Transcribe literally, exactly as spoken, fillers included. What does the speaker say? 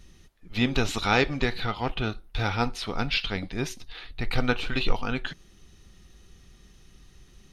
Wem das Reiben der Karotte per Hand zu anstrengend ist, der kann natürlich auch eine Küchenmaschine